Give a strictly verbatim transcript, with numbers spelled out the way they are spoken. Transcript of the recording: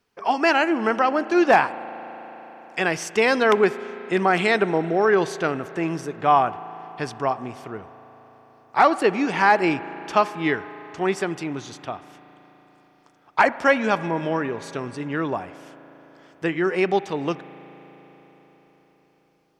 Oh man, I didn't remember I went through that. And I stand there with, in my hand, a memorial stone of things that God has brought me through. I would say if you had a tough year, twenty seventeen was just tough. I pray you have memorial stones in your life that you're able to look